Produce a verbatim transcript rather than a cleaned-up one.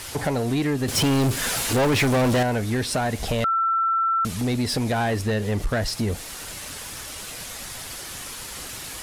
kind of leader of the team. What was your rundown of your side of camp? Maybe some guys that impressed you.